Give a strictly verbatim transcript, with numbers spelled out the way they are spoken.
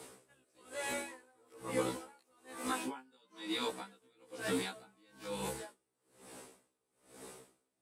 Cuando me dio, cuando tuve la oportunidad también, yo